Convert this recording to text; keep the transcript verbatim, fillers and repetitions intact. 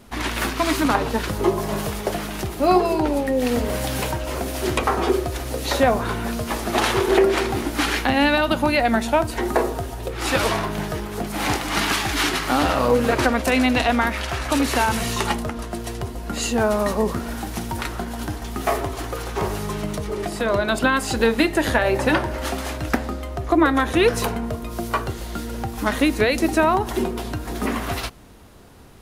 Komm ich naar buiten. Oeh. Zo. En wel de goede emmer, schat. Zo. Oh, lekker meteen in de emmer. Kom eens staan. Zo. Zo, en als laatste de witte geiten. Kom maar, Margriet. Margriet weet het al.